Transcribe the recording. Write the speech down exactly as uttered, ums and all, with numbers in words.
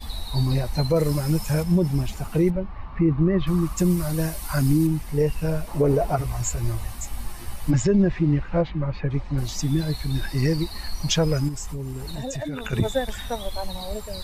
هم يعتبر معناتها مدمج تقريبا، في إدماجهم يتم على عامين ثلاثة ولا أربع سنوات. ما زلنا في نقاش مع شريكنا الاجتماعي في الناحية هذه، وإن شاء الله نوصلوا لاتفاق قريب.